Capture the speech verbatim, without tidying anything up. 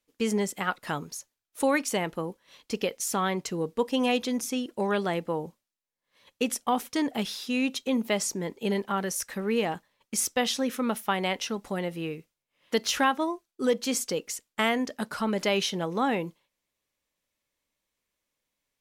business outcomes. For example, to get signed to a booking agency or a label. It's often a huge investment in an artist's career, especially from a financial point of view. The travel, logistics, and accommodation alone